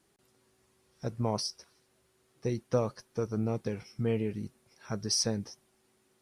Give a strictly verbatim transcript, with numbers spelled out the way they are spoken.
At most, they thought that another meteorite had descended.